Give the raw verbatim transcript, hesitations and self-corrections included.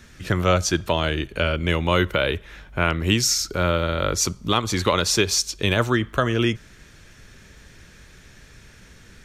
converted by uh, Neal Maupay. Um, he's uh, Lamptey's got an assist in every Premier League